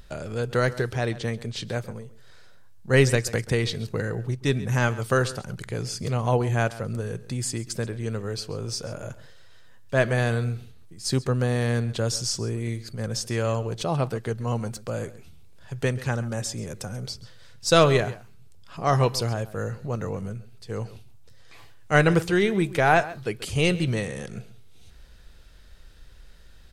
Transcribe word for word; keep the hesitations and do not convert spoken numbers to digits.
uh, the director, Patty Jenkins, she definitely raised expectations where we didn't have the first time, because, you know, all we had from the D C Extended Universe was uh, Batman, Superman, Justice League, Man of Steel, which all have their good moments, but have been kind of messy at times. So, yeah, our hopes are high for Wonder Woman, too. All right, number three, we got The Candyman.